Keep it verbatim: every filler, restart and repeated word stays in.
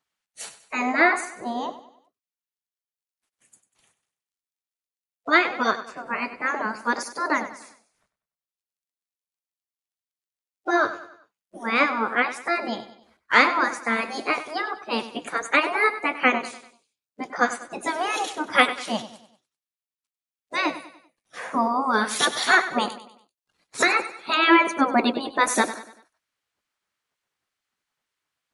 And lastly, whiteboard to write down notes for the students. Well, where will I study? I will study at U K because I love the country, because it's a really cool country with who will support me. My parents will really be support.